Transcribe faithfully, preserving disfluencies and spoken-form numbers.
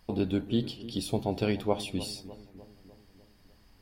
des deux pics qui sont en territoire suisse.